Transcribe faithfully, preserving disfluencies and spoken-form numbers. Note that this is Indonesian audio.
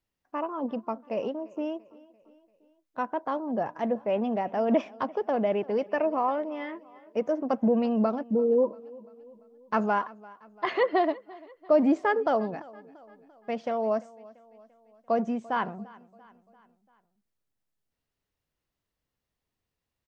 Sekarang lagi pakai ini sih. Kakak tahu nggak? Aduh, kayaknya nggak tahu deh. Aku tahu dari Twitter soalnya. Itu sempat booming banget dulu. Apa? Koji-san tahu nggak? Facial wash. Koji-san.